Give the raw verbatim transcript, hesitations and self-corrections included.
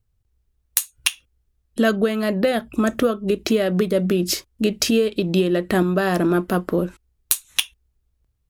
Lagweng adek ma twakgi tye abic abic gitye idye latambara ma papul.